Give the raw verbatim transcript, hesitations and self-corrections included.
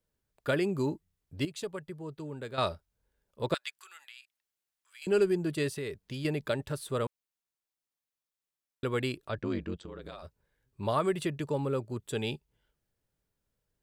కళింగు దీక్షపట్టిపోతూ వుండగా ఒక దిక్కునుండి వీనుల విందు చేసే తీయని కంఠస్వరం నిలబడి అటూ ఇటూ చూడగా మామిడి చెట్టు కొమ్మలో కూర్చుని.